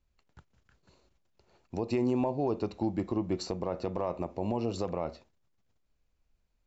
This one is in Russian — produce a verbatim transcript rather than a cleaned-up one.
Вот я не могу этот кубик Рубик собрать обратно. Поможешь забрать?